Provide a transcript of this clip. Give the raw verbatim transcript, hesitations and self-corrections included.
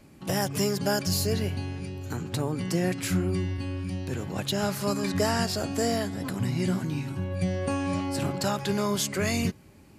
Bad things about the city, I'm told that they're true. Better watch out for those guys out there, they're gonna hit on you. So don't talk to no stranger.